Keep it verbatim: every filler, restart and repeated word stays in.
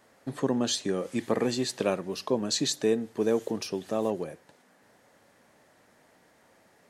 Informació i per registrar-vos com a assistent podeu consultar la web.